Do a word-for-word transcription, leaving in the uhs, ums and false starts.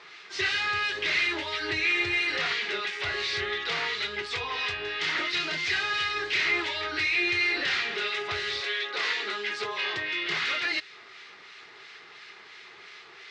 借给我力量的凡事都能做，靠着那借给我力量的凡事都能做，靠着。